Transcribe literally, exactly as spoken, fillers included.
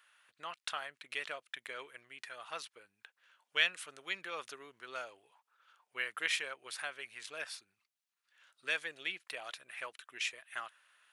Not time to get up to go and meet her husband, when from the window of the room below, where Grisha was having his lesson, Levin leaped out and helped Grisha out.